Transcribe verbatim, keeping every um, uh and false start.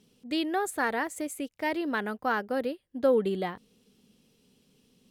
ଦିନସାରା ସେ ଶିକାରୀମାନଙ୍କ ଆଗରେ ଦୌଡ଼ିଲା ।